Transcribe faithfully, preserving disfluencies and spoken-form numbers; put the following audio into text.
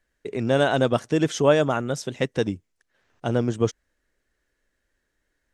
ان انا انا بختلف شويه مع الناس في الحته دي. انا مش